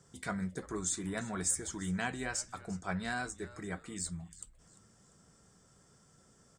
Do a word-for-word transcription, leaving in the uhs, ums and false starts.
Únicamente producirían molestias urinarias acompañadas de priapismo.